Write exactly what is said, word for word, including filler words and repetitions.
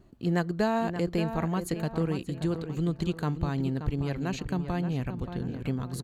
Иногда, Иногда это информация, которая идет внутри компании. Например, в нашей компании, я работаю в Remax